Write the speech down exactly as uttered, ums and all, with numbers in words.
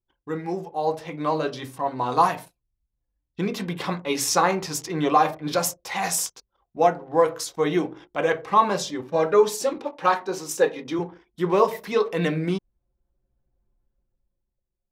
remove all technology from my life. You need to become a scientist in your life and just test what works for you. But I promise you, for those simple practices that you do, you will feel an immediate